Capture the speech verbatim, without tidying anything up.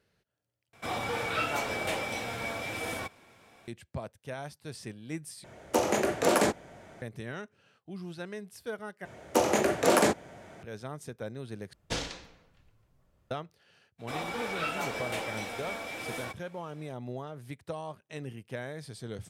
Podcast, c'est l'édition vingt et un où je vous amène différents candidats présents cette année aux élections. Mon invité aujourd'hui n'est pas un candidat, c'est un très bon ami à moi, Victor Enriquez. C'est le